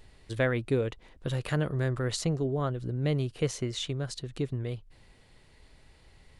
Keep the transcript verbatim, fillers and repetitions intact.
was very good, but I cannot remember a single one of the many kisses she must have given me.